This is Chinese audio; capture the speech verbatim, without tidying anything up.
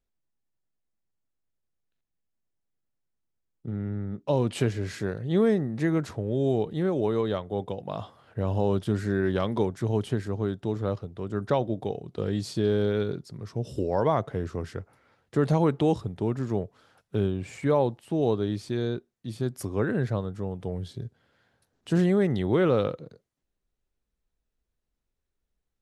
嗯，哦，确实是因为你这个宠物，因为我有养过狗嘛，然后就是养狗之后确实会多出来很多，就是照顾狗的一些怎么说活儿吧，可以说是，就是它会多很多这种呃需要做的一些一些责任上的这种东西，就是因为你为了